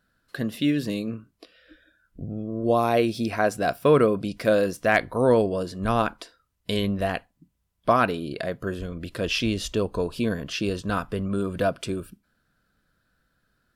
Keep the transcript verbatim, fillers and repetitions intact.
confusing why he has that photo, because that girl was not in that body, I presume, because she is still coherent. She has not been moved up to